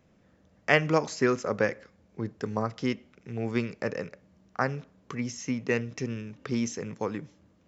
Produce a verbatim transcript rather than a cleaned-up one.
en bloc sales are back with the market moving at an unprecedented pace and volume